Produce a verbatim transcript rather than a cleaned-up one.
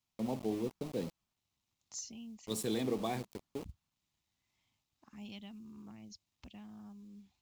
é uma boa também. Sim, sim. Você lembra o bairro que você ficou? Ai, era mais pra...